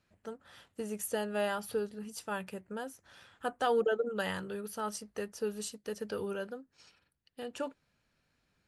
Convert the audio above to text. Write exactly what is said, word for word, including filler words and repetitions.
Fiziksel veya sözlü hiç fark etmez. Hatta uğradım da yani duygusal şiddet, sözlü şiddete de uğradım. Yani çok